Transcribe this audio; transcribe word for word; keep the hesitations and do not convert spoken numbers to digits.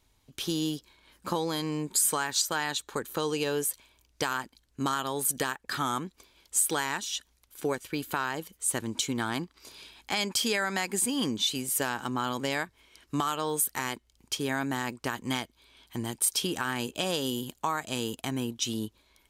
p colon slash slash portfolios dot models dot com slash four three five seven two nine. And Tiara Magazine, she's uh, a model there, models at tiara mag dot net, and that's T I A R A M A G